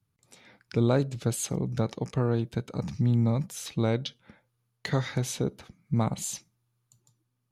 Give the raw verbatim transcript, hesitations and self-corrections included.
The light vessel that operated at Minot's Ledge, Cohasset, Mass.